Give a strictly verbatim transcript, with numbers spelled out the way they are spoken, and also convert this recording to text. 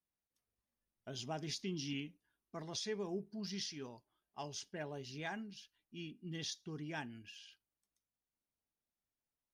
Es va distingir per la seva oposició als pelagians i nestorians.